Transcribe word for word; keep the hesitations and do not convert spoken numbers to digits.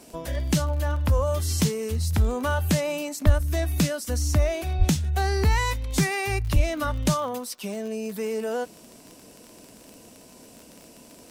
Through my veins, nothing feels the same. Electric in my bones, can't leave it up.